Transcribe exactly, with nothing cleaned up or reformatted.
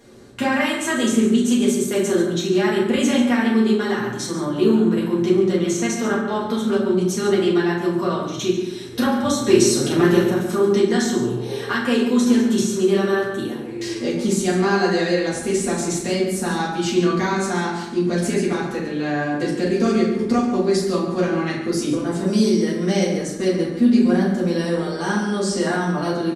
Carenza dei servizi di assistenza domiciliare e presa in carico dei malati sono le ombre contenute nel sesto rapporto sulla condizione dei malati oncologici, troppo spesso chiamati a far fronte da soli, anche ai costi altissimi della malattia. Eh, chi si ammala deve avere la stessa assistenza vicino casa in qualsiasi parte del, del territorio e purtroppo questo ancora non è così. Una famiglia in media spende più di quarantamila euro all'anno se ha un malato di